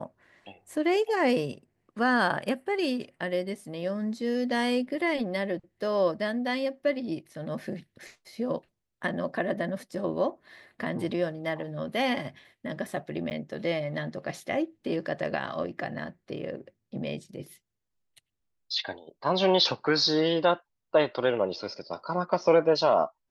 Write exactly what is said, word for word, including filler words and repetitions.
それ以外は、やっぱりあれですね、よんじゅう代ぐらいになると、だんだんやっぱりその不、不調、あの体の不調を感じるようになるので、なんかサプリメントでなんとかしたいっていう方が多いかなっていうイメージです。確かに、単純に食事だったり取れるのにそうですけど、なかなかそれでじゃあ、